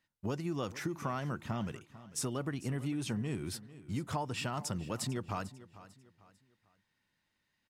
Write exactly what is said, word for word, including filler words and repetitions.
Whether you love true crime or comedy, celebrity interviews or news, you call the shots on what's in your pod.